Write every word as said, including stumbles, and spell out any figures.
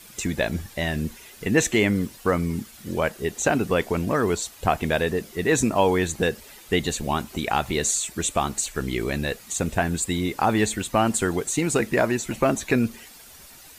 to them. And in this game, from what it sounded like when Laura was talking about it, it, it isn't always that they just want the obvious response from you, and that sometimes the obvious response, or what seems like the obvious response, can